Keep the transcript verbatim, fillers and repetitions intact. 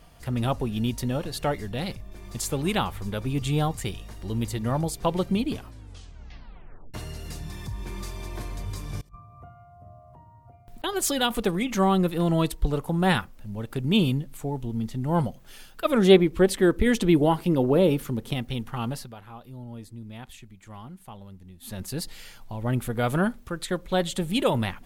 Coming up, what you need to know to start your day. It's the leadoff from W G L T, Bloomington Normal's Public Media. Now let's lead off with the redrawing of Illinois' political map and what it could mean for Bloomington Normal. Governor J B Pritzker appears to be walking away from a campaign promise about how Illinois' new maps should be drawn following the new census. While running for governor, Pritzker pledged to veto map